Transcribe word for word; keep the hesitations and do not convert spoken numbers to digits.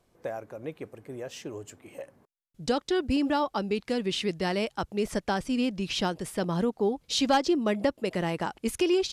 तैयार करने की प्रक्रिया शुरू हो चुकी है। डॉक्टर भीमराव अंबेडकर विश्वविद्यालय अपने सतासीवें दीक्षांत समारोह को शिवाजी मंडप में कराएगा। इसके लिए